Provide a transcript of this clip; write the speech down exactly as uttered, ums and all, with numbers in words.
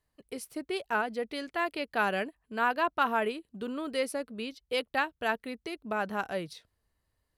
स्थिति आ जटिलता के कारण नागा पहाड़ी दुनू देशक बीच एकटा प्राकृतिक बाधा अछि।